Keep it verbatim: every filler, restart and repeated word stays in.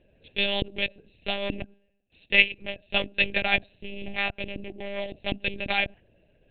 filled with some statement, something that I've seen happen in the world, something that I've